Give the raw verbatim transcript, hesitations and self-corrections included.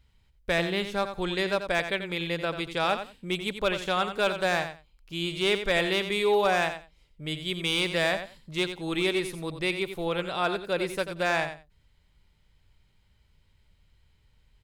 पैह्‌लें शा खु'ल्ले दा पैकट मिलने दा बिचार मिगी परेशान करदा ऐ की जे एह् पैह्‌लें बी होआ ऐ। मिगी मेद ऐ जे कूरियर इस मुद्दे गी फौरन हल करी सकदा ऐ।